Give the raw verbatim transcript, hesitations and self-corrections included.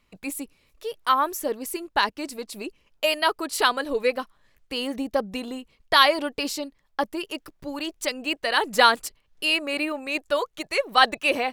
ਸੀ ਕੀ ਆਮ servicing package ਵਿੱਚ ਵੀ ਇੰਨਾ ਕੁੱਝ ਸ਼ਾਮਲ ਹੋਵੇਗਾ। ਤੇਲ ਦੀ ਤਬਦੀਲੀ, ਟਾਇਰ ਰੋਟੇਸ਼ਨ, ਅਤੇ ਇੱਕ ਪੂਰੀ ਚੰਗੀ ਤਰ੍ਹਾਂ ਜਾਂਚ, ਇਹ ਮੇਰੀ ਉਮੀਦ ਤੋਂ ਕੀਤੇ ਵੱਧ ਕੇ ਹੈ!